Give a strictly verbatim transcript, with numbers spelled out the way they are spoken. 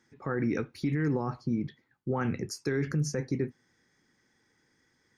Party of Peter Lougheed won its third consecutive